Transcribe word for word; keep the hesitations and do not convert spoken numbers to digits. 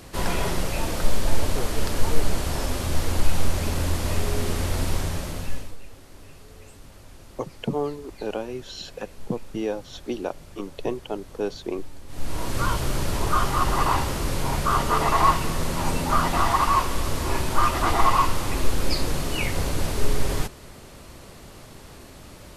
Octon arrives at Poppea's villa, intent on pursuing